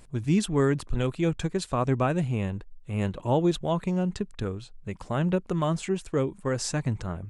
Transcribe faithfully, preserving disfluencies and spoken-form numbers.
With these words, Pinocchio took his father by the hand, and, always walking on tiptoes, they climbed up the monster's throat for a second time.